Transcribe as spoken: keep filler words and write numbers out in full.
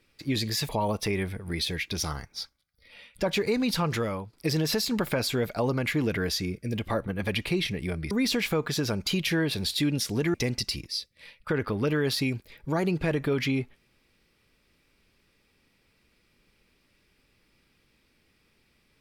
using qualitative research designs. Doctor Amy Tondreau is an assistant professor of elementary literacy in the Department of Education at U M B C. Her research focuses on teachers and students' literary identities, critical literacy, writing pedagogy,